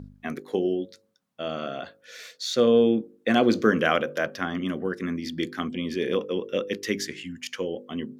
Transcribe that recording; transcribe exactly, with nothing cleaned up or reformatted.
and the cold. Uh, so, and I was burned out at that time, you know, working in these big companies, it, it, it takes a huge toll on your,